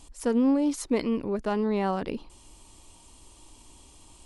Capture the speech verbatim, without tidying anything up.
suddenly smitten with unreality.